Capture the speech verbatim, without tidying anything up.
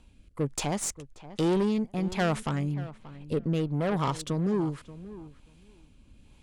Grotesque, alien, and terrifying, it made no hostile move.